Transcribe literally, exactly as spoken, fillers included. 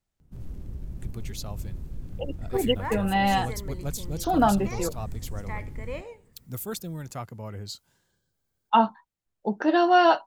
You can put yourself in. Uh, if you're not careful. So let's, what, let's, let's cover some of these topics right away. The first thing we're going to talk about is あ、オクラは